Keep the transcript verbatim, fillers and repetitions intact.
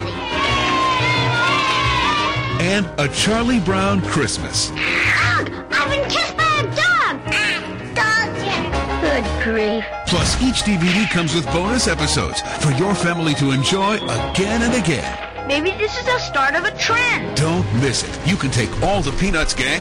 And a Charlie Brown Christmas. Ugh, I've been kissed by a dog. Ah, dog shit. Good grief. Plus, each D V D comes with bonus episodes for your family to enjoy again and again. Maybe this is the start of a trend. Don't miss it. You can take all the Peanuts gang